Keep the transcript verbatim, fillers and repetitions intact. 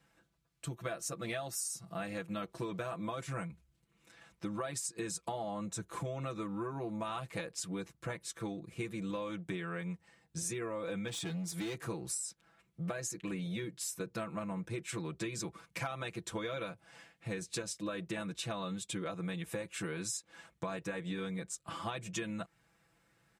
Talk about something else I have no clue about, motoring. The race is on to corner the rural market with practical heavy load-bearing, zero-emissions vehicles. Basically utes that don't run on petrol or diesel. Car maker Toyota has just laid down the challenge to other manufacturers by debuting its hydrogen